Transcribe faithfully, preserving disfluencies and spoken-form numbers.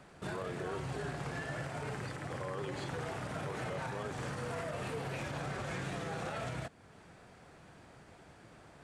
Right there. The Harleys. Horseback ride.